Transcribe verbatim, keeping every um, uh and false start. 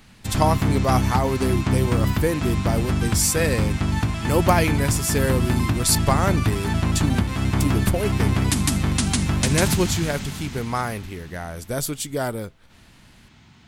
talking about how they, they were offended by what they said, nobody necessarily responded to, to the point they made. And that's what you have to keep in mind here, guys. That's what you gotta